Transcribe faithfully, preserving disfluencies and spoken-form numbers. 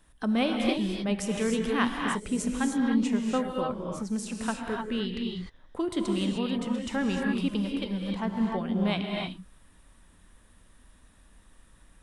A May kitten makes a dirty cat is a piece of Huntingdonshire folklore, says Mister Cuthbert Bede, quoted to me in order to deter me from keeping a kitten that had been born in May.